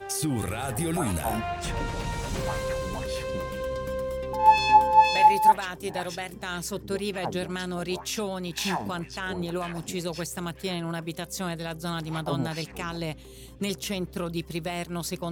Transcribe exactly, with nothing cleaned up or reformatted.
su Radio Luna. Ben ritrovati da Roberta Sottoriva e Germano Riccioni. cinquanta anni, l'uomo ucciso questa mattina in un'abitazione della zona di Madonna del Calle nel centro di Priverno. Secondo